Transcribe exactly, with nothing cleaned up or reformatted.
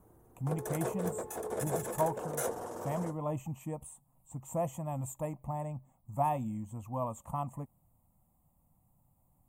communications, business culture, family relationships, succession and estate planning, values, as well as conflict